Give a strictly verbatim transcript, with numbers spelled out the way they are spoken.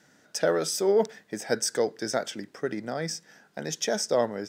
pterosaur. His head sculpt is actually pretty nice, and his chest armor is